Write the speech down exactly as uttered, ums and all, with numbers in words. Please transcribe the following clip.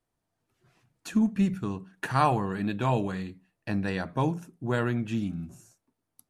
Two people cower in a doorway and they are both wearing jeans.